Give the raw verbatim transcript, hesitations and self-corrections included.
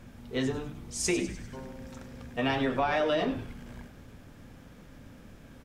is in C. And on your violin,